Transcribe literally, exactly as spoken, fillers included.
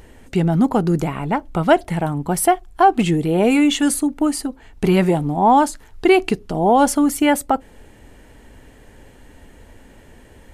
Piemenuko dūdelę pavartė rankose, apžiūrėjo iš visų pusių, prie vienos, prie kitos ausies pak...